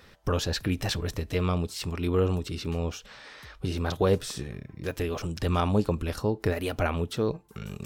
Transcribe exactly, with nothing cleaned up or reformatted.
prosa escrita sobre este tema, muchísimos libros, muchísimos, muchísimas webs. Ya te digo, es un tema muy complejo, quedaría para mucho.